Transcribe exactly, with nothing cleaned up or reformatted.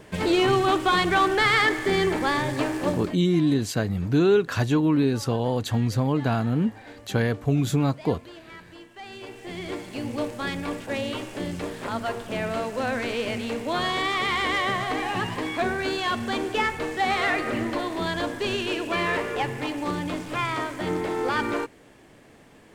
뭐 이일일사님, 늘 가족을 위해서 정성을 다하는 저의 봉숭아꽃.